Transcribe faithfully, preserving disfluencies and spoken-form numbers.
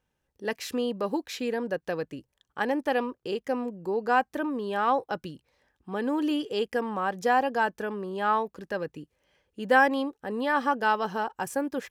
लक्ष्मी बहु क्षीरं दत्तवती। अनन्तरम् एकं गोगात्रं मियाव्ँ अपि। मनूली एकं मार्जारगात्रं मियाव्ँ कृतवती। इदानीम् अन्याः गावः असन्तुष्टाः